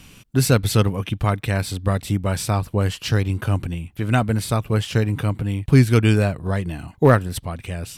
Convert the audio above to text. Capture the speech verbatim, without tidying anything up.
This episode of Okie Podcast is brought to you by Southwest Trading Company. If you've not been to Southwest Trading Company, please go do that right now or after this podcast.